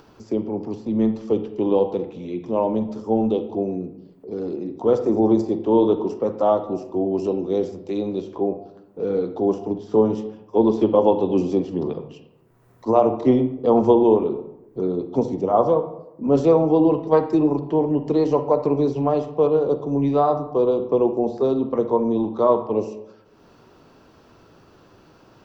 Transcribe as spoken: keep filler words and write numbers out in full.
sempre um procedimento feito pela autarquia e que normalmente ronda com, com esta envolvência toda, com os espetáculos, com os aluguéis de tendas, com, com as produções, ronda sempre à volta dos duzentos mil euros. Claro que é um valor considerável, mas é um valor que vai ter um retorno três ou quatro vezes mais para a comunidade, para, para o concelho, para a economia local, para os